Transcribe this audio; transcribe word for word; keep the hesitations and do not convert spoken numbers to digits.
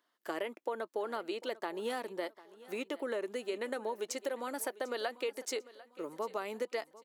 Current போனப்போ நான் வீட்டுல தனியா இருந்தேன். வீட்டுக்குள்ள இருந்து என்னென்னமோ விசித்திரமான சத்தம் எல்லாம் கேட்டுச்சு. ரொம்ப பயந்துட்டேன்.